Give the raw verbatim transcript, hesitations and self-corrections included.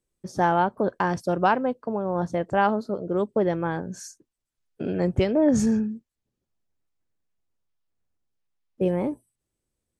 empezaba a, co- a estorbarme como hacer trabajos en grupo y demás. ¿Me entiendes? Dime.